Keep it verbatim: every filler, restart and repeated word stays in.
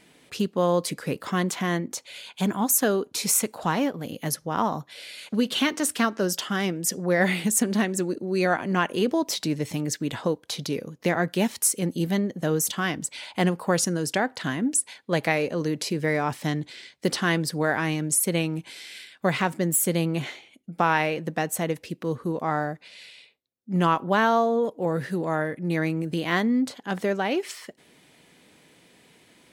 people, to create content, and also to sit quietly as well. We can't discount those times where sometimes we, we are not able to do the things we'd hope to do. There are gifts in even those times. And of course, in those dark times, like I allude to very often, the times where I am sitting or have been sitting by the bedside of people who are not well or who are nearing the end of their life.